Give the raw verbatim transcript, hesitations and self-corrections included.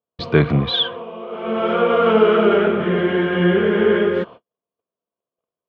της τέχνης.